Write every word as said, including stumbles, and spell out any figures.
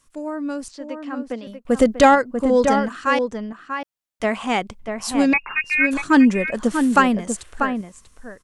foremost of the company, with a dark golden hide their head, their head, swim hundred of the finest, finest perch.